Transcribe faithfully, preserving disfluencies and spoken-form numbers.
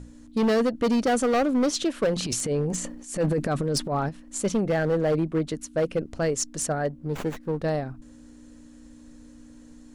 "You know that Biddy does a lot of mischief when she sings," said the governor's wife, sitting down in Lady Bridget's vacant place beside Missus Gildea.